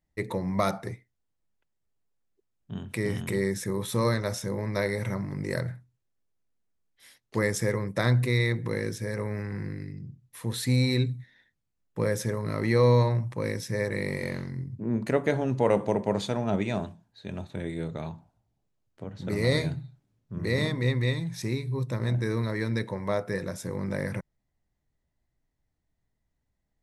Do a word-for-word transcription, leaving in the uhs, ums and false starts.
de combate que, Ujú. que se usó en la Segunda Guerra Mundial. Puede ser un tanque, puede ser un fusil, puede ser un avión, puede ser... em, Mm, Creo que es un por, por, por ser un avión, si no estoy equivocado. Por ser un avión. bien, bien, Ujú. bien, bien. Sí, justamente de un avión de combate de la Segunda Guerra.